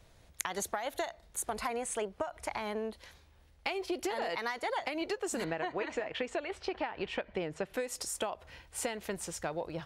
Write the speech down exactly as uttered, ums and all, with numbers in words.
I just braved it, spontaneously booked, and And you did and, it. And I did it. And you did this in a matter of weeks, actually. So let's check out your trip then. So first stop, San Francisco. What were you